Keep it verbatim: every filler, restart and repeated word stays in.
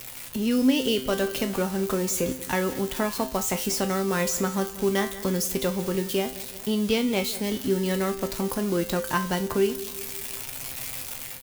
হিউমে এই পদক্ষেপ গ্ৰহণ কৰিছিল আৰু ওঠৰশ পঁচাশী চনৰ মাৰ্চ মাহত পুনাত অনুষ্ঠিত হ'বলগীয়া ইণ্ডিয়ান নেশ্যনেল ইউনিয়নৰ প্ৰথমখন বৈঠক আহ্বান কৰি